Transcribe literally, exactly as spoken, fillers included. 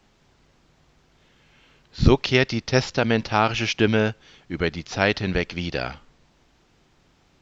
So kehrt die testamentarische Stimme über die Zeit hinweg wieder.